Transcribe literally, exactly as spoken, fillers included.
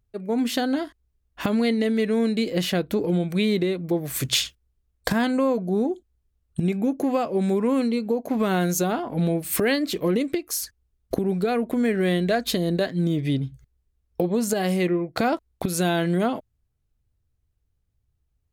bw'omushana hamwe n'emirundi eshatu omu bwire bw'obufuki. Kandi ogu nigukuba omurundi gw'okubanza omu French Olympics kuruga rukumi rwenda kyenda n'ibiri obuzaheruka kuzanywa